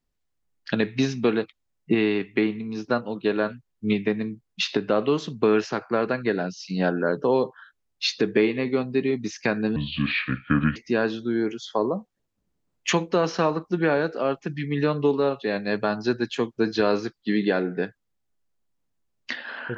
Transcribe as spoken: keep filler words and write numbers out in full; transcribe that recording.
Hani biz böyle e, beynimizden o gelen midenin işte daha doğrusu bağırsaklardan gelen sinyallerde o işte beyne gönderiyor. Biz kendimizce şekeri ihtiyacı duyuyoruz falan. Çok daha sağlıklı bir hayat artı bir milyon dolar yani bence de çok da cazip gibi geldi.